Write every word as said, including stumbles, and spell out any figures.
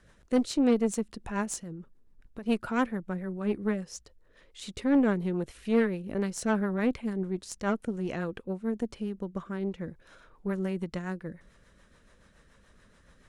Then she made as if to pass him, but he caught her by her white wrist. She turned on him with fury, and I saw her right hand reach stealthily out over the table behind her, where lay the dagger.